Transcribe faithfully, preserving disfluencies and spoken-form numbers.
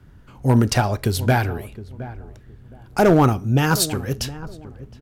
or Metallica's Battery. I don't want to master it.